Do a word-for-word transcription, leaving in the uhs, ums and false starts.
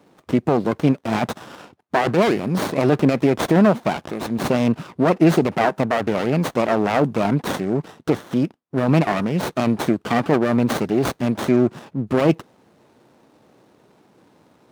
people looking at barbarians, are looking at the external factors and saying, what is it about the barbarians that allowed them to defeat Roman armies and to conquer Roman cities and to break